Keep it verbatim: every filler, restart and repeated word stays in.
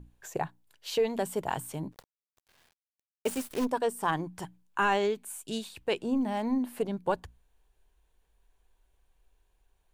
Ja, schön, dass Sie da sind. Es ist interessant, als ich bei Ihnen für den Podcast